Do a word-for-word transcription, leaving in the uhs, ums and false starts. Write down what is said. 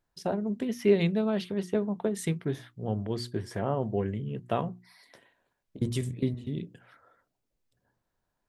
Sabe, não pensei ainda, eu acho que vai ser alguma coisa simples, um almoço especial, um bolinho e tal. E de, e de-